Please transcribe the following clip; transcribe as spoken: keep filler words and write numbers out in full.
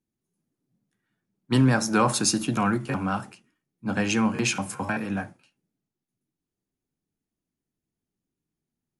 Milmersdorf se situe dans l'Uckermark, une région riche en forêts et lacs.